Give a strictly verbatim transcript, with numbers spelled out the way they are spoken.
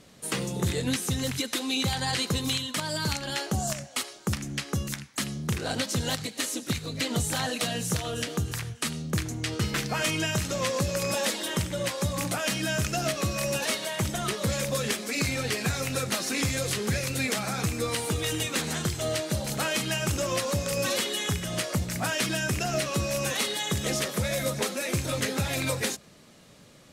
En un silencio tu mirada dice mil palabras. La noche en la que te suplico que no salga el sol. Bailando, bailando, bailando, bailando. Tu cuerpo y el mío llenando el vacío, subiendo y bajando, subiendo y bajando. Bailando, bailando, bailando, bailando. Ese fuego por dentro me da en lo que